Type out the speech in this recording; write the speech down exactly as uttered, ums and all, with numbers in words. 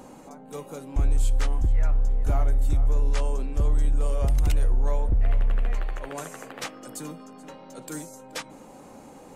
Go cause money strong. Gotta keep it low, no reload, a hundred roll. A one, a two, a three.